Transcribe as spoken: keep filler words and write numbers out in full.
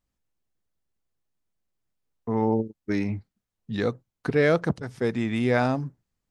Uy, yo creo que preferiría